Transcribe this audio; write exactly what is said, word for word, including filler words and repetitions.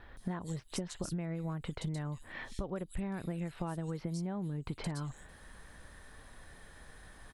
That was just what Mary wanted to know, but what apparently her father was in no mood to tell.